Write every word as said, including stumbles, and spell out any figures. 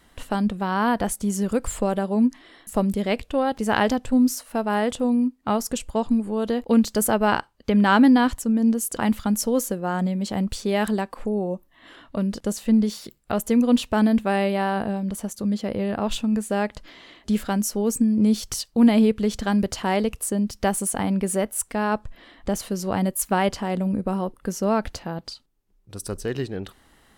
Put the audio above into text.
fand, war, dass diese Rückforderung vom Direktor dieser Altertumsverwaltung ausgesprochen wurde und das aber dem Namen nach zumindest ein Franzose war, nämlich ein Pierre Lacot. Und das finde ich aus dem Grund spannend, weil ja, das hast du, Michael, auch schon gesagt, die Franzosen nicht unerheblich daran beteiligt sind, dass es ein Gesetz gab, das für so eine Zweiteilung überhaupt gesorgt hat. Das ist tatsächlich ein